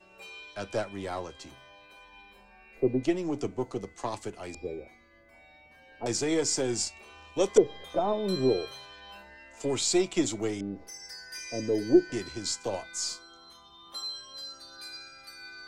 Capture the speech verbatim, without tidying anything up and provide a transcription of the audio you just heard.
at that reality. So beginning with the book of the prophet Isaiah. Isaiah says, "Let the scoundrel forsake his ways and the wicked his thoughts."